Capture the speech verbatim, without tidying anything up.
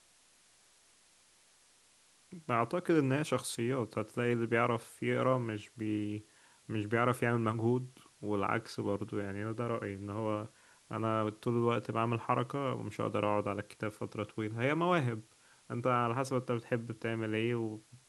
اعتقد ان هي شخصيات، هتلاقي اللي بيعرف يقرا مش بي مش بيعرف يعمل مجهود، والعكس برضو. يعني انا ده رأيي، ان هو انا طول الوقت بعمل حركة ومش هقدر اقعد على الكتاب فترة طويلة. هي مواهب، انت على حسب انت بتحب بتعمل ايه